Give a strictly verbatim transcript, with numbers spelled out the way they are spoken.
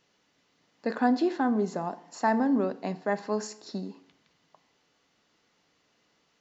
D'Kranji Farm Resort Simon Road and Raffles Quay